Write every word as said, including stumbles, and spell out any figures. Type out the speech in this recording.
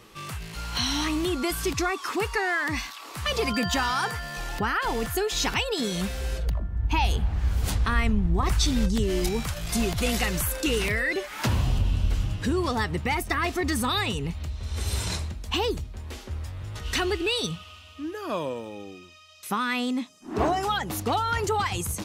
Oh, I need this to dry quicker. I did a good job. Wow, it's so shiny. Hey. I'm watching you. Do you think I'm scared? Who will have the best eye for design? Hey! Come with me. No. Fine. Going once, going twice.